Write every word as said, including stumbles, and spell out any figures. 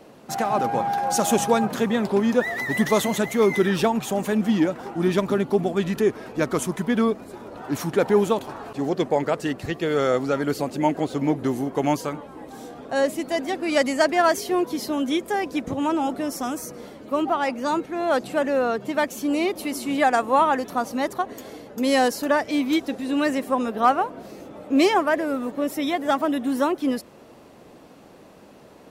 Mascarade, quoi. Ça se soigne très bien le Covid. De toute façon, ça tue que les gens qui sont en fin de vie, hein, ou les gens qui ont des comorbidités. Il n'y a qu'à s'occuper d'eux et foutre la paix aux autres. Sur votre pancarte, c'est écrit que vous avez le sentiment qu'on se moque de vous. Comment ça ? euh, C'est-à-dire qu'il y a des aberrations qui sont dites qui pour moi n'ont aucun sens. Comme par exemple, tu as le, t'es vacciné, tu es sujet à l'avoir, à le transmettre, mais euh, cela évite plus ou moins des formes graves. Mais on va le conseiller à des enfants de douze ans qui ne